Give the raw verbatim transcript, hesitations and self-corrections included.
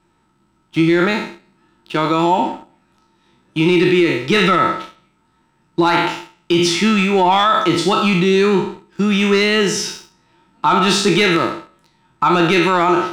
Do you hear me? Can y'all go home? You need to be a giver. Like, it's who you are. It's what you do. Who you is. I'm just a giver. I'm a giver on